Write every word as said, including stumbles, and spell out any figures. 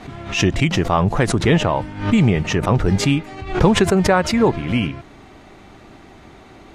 使体脂肪快速减少，避免脂肪囤积，同时增加肌肉比例。